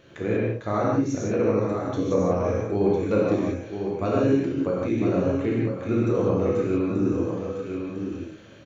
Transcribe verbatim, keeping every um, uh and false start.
காஞ்சி சங்கரமணனார் சொந்தமாக ஓர் இடத்தில் பதினெட்டு பட்டியலில் கிறிஸ்தவ மதத்திலிருந்து